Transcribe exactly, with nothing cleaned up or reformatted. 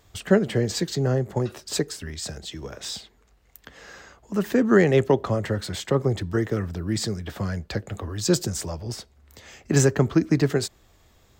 It's currently trading sixty-nine point six three cents U S. While the February and April contracts are struggling to break out of the recently defined technical resistance levels, it is a completely different